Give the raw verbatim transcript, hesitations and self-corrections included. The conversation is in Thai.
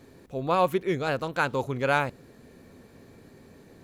ผมว่าออฟฟิศอื่นก็อาจจะต้องการตัวคุณก็ได้